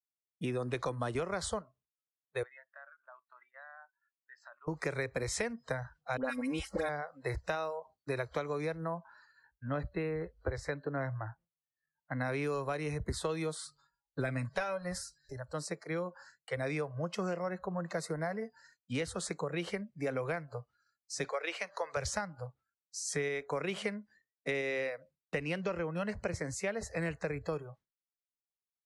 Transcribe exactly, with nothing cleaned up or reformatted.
y donde con mayor razón debería estar la autoridad de salud que representa a la ministra de Estado del actual gobierno, no esté presente una vez más. Han habido varios episodios lamentables, y entonces creo que han habido muchos errores comunicacionales y esos se corrigen dialogando, se corrigen conversando, se corrigen eh, teniendo reuniones presenciales en el territorio.